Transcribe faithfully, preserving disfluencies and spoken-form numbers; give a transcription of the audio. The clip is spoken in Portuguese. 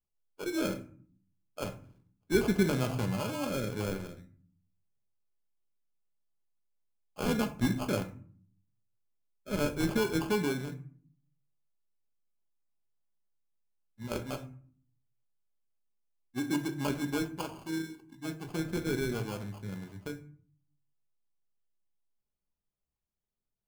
Pois é. é. Esse filme é nacional ou é... é... Ah, é da Pixar? É, esse, esse eu vejo, né? Mas, mas, mas o dois pode ser, vai ser em fevereiro agora, no cinema, não sei?